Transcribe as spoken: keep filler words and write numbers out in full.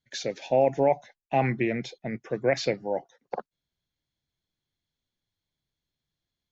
mix of hard rock, ambient and progressive rock.